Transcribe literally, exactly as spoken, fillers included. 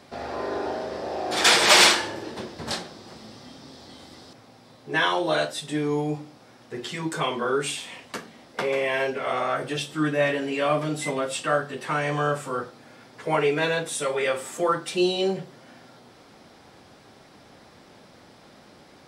Now let's do the cucumbers, and uh, I just threw that in the oven, so let's start the timer for twenty minutes. So we have fourteen.